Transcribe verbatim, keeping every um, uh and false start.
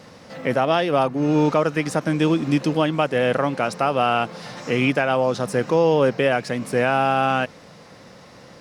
Eta bai, ba, guk aurretik izaten ditugu hainbat erronka, ezta, ba, egitaragua osatzeko, epeak zaintzea,